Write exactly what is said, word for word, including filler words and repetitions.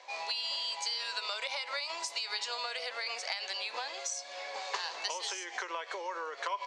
We do the Motorhead rings, the original Motorhead rings and the new ones. Uh, this also, is... you could like order a copy